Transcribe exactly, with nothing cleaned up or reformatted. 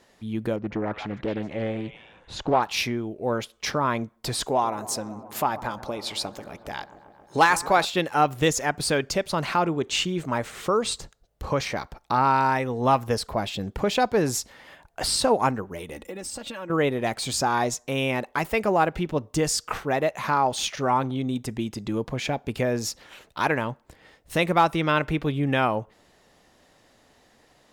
you go the direction of getting a squat shoe or trying to squat on some five-pound plates or something like that. Last question of this episode, tips on how to achieve my first push-up. I love this question. Push-up is so underrated. It is such an underrated exercise, and I think a lot of people discredit how strong you need to be to do a push-up because, I don't know, think about the amount of people you know